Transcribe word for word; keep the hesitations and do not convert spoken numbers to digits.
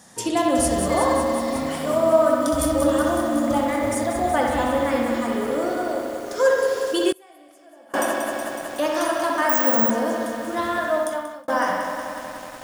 Tilalu seru. Ayo, ini bola bulan नोंसोरो मबाइलफ्रावनो नायनो हायो. थोर बिदि जायो सोरबा एगार'था बाजियावनो